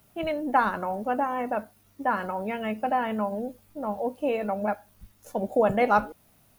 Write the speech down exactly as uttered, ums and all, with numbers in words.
พี่นินด่าน้องก็ได้แบบด่าน้องยังไงก็ได้น้องน้องโอเคน้องแบบสมควรได้รับ